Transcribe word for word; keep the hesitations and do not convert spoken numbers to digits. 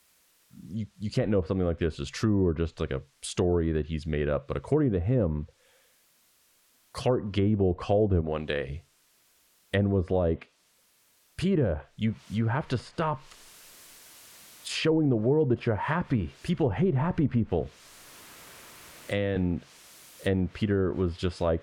you, you can't know if something like this is true or just like a story that he's made up. But according to him, Clark Gable called him one day and was like, Peter, you, you have to stop showing the world that you're happy. People hate happy people. And and Peter was just like,